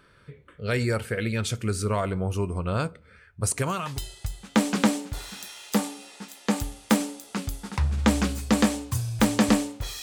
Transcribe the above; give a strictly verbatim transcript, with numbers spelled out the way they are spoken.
غير فعليا شكل الزراعة اللي موجود هناك، بس كمان عم